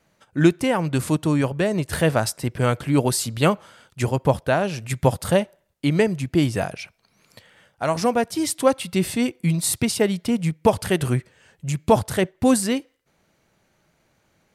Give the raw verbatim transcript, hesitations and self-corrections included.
Le terme de photo urbaine est très vaste et peut inclure aussi bien du reportage, du portrait et même du paysage. Alors Jean-Baptiste, toi tu t'es fait une spécialité du portrait de rue, du portrait posé.